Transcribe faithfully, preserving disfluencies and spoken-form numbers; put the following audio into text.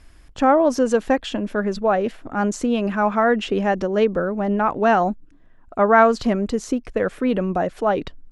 Charles's affection for his wife, on seeing how hard she had to labor when not well, aroused him to seek their freedom by flight.